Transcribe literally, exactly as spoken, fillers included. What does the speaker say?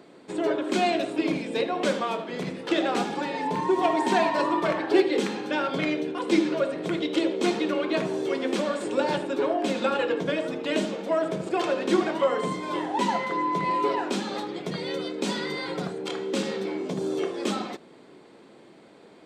Turn to fantasies, they know where my bees. Can I please do what we say? That's the way we kick it. Now I mean, I see the noise and cricket get wicked on ya. When you're first, last, and only line of defense against the worst scum of the universe.